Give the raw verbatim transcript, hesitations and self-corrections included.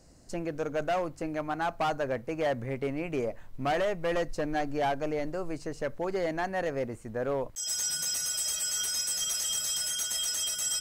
ಉಚ್ಚಂಗಿದುರ್ಗದ ಉಚ್ಚಂಗಮ್ಮನ ಪಾದಗಟ್ಟಿಗೆ ಭೇಟಿ ನೀಡಿ ಮಳೆ ಬೆಳೆ ಚೆನ್ನಾಗಿ ಆಗಲಿ ಎಂದು ವಿಶೇಷ ಪೂಜೆಯನ್ನ ನೆರವೇರಿಸಿದರು.